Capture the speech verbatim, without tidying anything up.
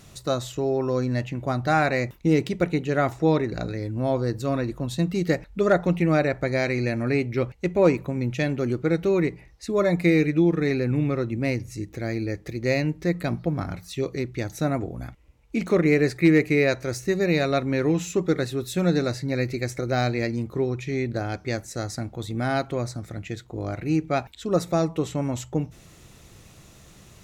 solo in cinquanta aree e chi parcheggerà fuori dalle nuove zone consentite dovrà continuare a pagare il noleggio. E poi, convincendo gli operatori, si vuole anche ridurre il numero di mezzi tra il Tridente, Campomarzio e Piazza Navona. Il Corriere scrive che a Trastevere è allarme rosso per la situazione della segnaletica stradale agli incroci da Piazza San Cosimato a San Francesco a Ripa. Sull'asfalto sono scomparsi